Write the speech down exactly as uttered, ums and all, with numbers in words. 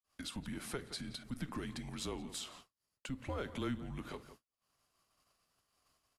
This will be affected with the grading results. To apply a global lookup,